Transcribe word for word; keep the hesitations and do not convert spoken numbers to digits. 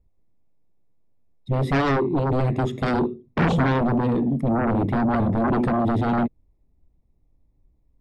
जैसे इंडिया की उसके चुनाव में वो हुई थी, अमेरिका में जैसे